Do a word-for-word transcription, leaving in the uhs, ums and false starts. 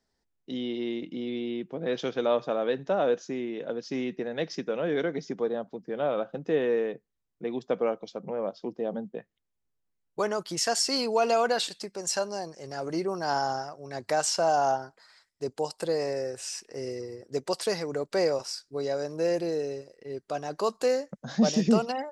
y, y poner esos helados a la venta, a ver si, a ver si tienen éxito, ¿no? Yo creo que sí podrían funcionar. A la gente le gusta probar cosas nuevas últimamente. Bueno, quizás sí, igual ahora yo estoy pensando en, en abrir una, una casa de postres, eh, de postres europeos. Voy a vender eh, eh, panacote, Sí, panetone